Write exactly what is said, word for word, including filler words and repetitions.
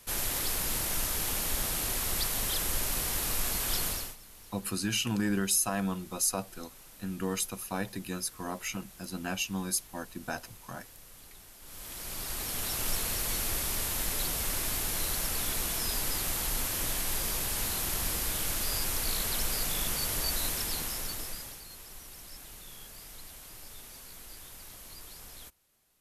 Opposition leader Simon Basatil endorsed a fight against corruption as a Nationalist Party battle cry.